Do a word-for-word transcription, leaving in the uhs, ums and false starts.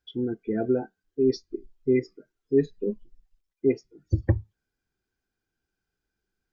persona que habla este, esta, estos, estas.